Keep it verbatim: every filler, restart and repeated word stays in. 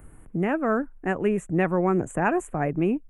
Never, at least never one that satisfied me.